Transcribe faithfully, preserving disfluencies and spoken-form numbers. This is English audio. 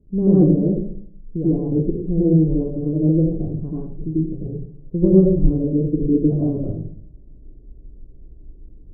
Now, nurse, he added, turning toward her with a look that passed speaking, the worst part of your fatigue is over.